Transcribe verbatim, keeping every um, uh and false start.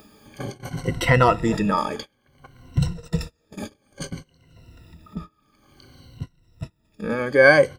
It cannot be denied. Okay.